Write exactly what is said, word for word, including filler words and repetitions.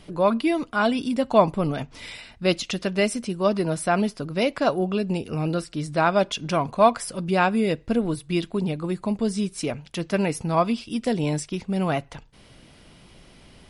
pedagogijom, ali i da komponuje. Već četrdesetih godina osamnaestog veka ugledni londonski izdavač John Cox objavio je prvu zbirku njegovih kompozicija, četrnaest novih italijanskih menueta.